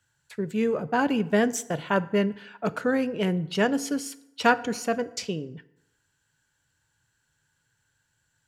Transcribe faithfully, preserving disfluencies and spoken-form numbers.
Review about events that have been occurring in Genesis chapter seventeen.